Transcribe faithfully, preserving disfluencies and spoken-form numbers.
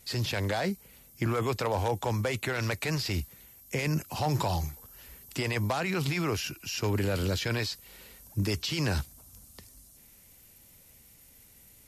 en Shanghái y luego trabajó con Baker and McKenzie en Hong Kong. Tiene varios libros sobre las relaciones de China